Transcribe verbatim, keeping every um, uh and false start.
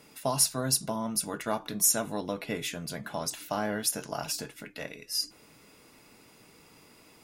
Phosphorus bombs were dropped in several locations and caused fires that lasted for days.